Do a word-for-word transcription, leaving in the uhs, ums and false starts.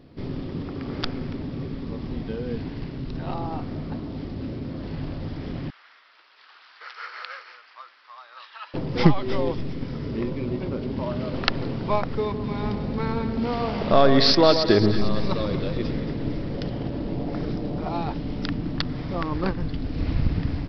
What's he doing? Ah. Fuck off. He's going to be putting fire up. Fuck off, man, man, no. Oh, you sludged him. Oh, sorry, Dave. Ah. Oh, man.